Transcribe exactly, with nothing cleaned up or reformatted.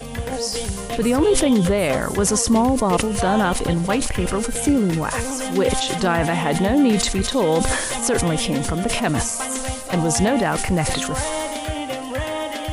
For the only thing there was a small bottle done up in white paper with sealing wax, which, Diva had no need to be told, certainly came from the chemist's, and was no doubt connected with